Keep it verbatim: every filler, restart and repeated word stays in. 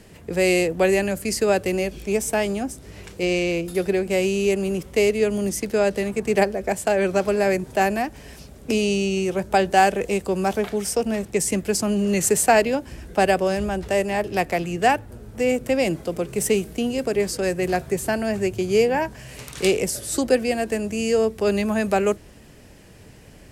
El guardián de oficio va a tener diez años. Eh, yo creo que ahí el ministerio, el municipio va a tener que tirar la casa de verdad por la ventana y respaldar eh, con más recursos que siempre son necesarios para poder mantener la calidad de este evento, porque se distingue por eso desde el artesano, desde que llega, eh, es súper bien atendido, ponemos en valor